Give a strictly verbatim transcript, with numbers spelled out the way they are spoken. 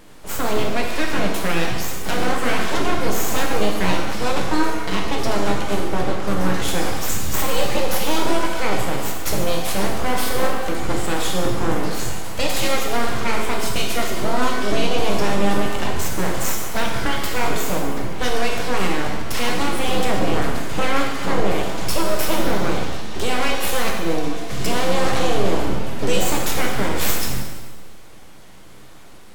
So with covenant tracks, and over one hundred seventy different clinical, academic, and biblical workshops. So you can tailor the conference to meet your personal and professional goals. This year's World Conference features world-leading and dynamic experts like Kurt Thompson, Henry Clare, Kevin Vanderbilt, Carol Clement, Tim Timberlake, Gary Flackman, Daniel Heyman, Lisa Truckhurst,